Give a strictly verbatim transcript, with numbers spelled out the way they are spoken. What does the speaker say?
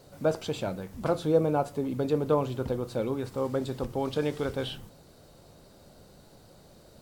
bez przesiadek. Pracujemy nad tym i będziemy dążyć do tego celu. Jest to, będzie to połączenie, które też